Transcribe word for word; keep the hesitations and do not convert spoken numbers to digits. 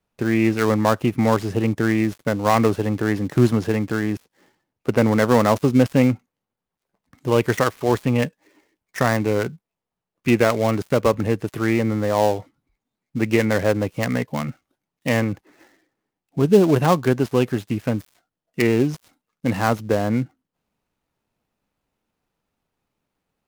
threes, or when Markieff Morris is hitting threes, then Rondo's hitting threes and Kuzma's hitting threes. But then when everyone else is missing, the Lakers start forcing it, trying to be that one to step up and hit the three, and then they all they get in their head and they can't make one. And with it, with how good this Lakers defense is and has been,